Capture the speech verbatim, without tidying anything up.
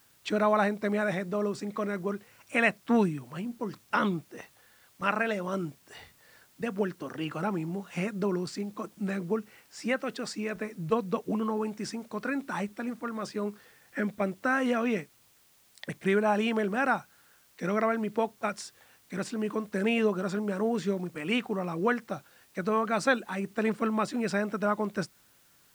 Yo grabo a la gente mía de G W cinco Network, el estudio más importante, más relevante de Puerto Rico ahora mismo, G W cinco Network, siete ocho siete, dos dos uno, nueve cinco tres cero. Ahí está la información en pantalla. Oye, escríbele al email, mira, quiero grabar mi podcast, quiero hacer mi contenido, quiero hacer mi anuncio, mi película, la vuelta, ¿qué tengo que hacer? Ahí está la información y esa gente te va a contestar.